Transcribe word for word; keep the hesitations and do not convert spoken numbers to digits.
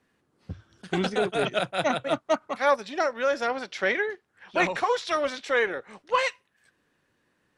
Who's gonna be? Kyle, did you not realize I was a traitor? No. Wait, CoStar was a traitor. What?